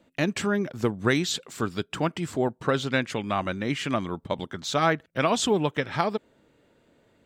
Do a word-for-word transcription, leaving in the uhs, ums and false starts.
entering the race for the twenty-four presidential nomination on the Republican side, and also a look at how the